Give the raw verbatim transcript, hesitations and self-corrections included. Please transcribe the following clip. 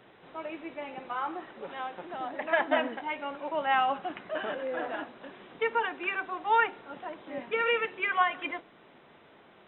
It's not easy being a mum. No, it's not. It's not having to take on all our... yeah. You've got a beautiful voice. Oh, thank you. You haven't even, you're like, you just...